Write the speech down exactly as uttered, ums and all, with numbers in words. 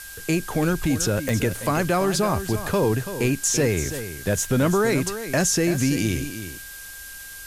eight Corner Pizza and get five dollars off with code eight save. That's the number eight, S A V E.